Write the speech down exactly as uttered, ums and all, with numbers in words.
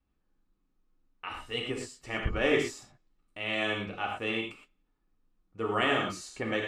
I think it's Tampa Bay's. And I think the Rams can make